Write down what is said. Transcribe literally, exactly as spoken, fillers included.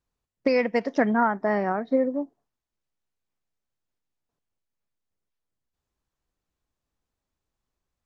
पेड़ पे तो चढ़ना आता है यार शेर को।